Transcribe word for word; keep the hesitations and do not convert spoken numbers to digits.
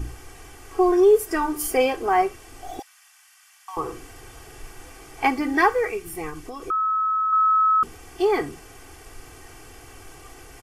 Please don't say it like on. And another example is in.